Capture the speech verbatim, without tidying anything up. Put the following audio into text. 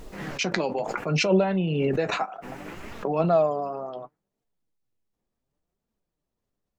بشكل او باخر، فان شاء الله يعني ده يتحقق. وانا